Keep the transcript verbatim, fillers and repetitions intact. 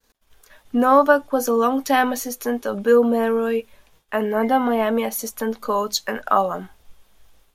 Novak was a long-time assistant of Bill Melroy, another Miami assistant coach and alum.